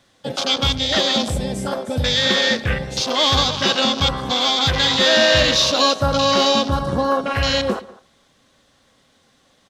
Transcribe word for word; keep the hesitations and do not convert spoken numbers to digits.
شادر آمد خانه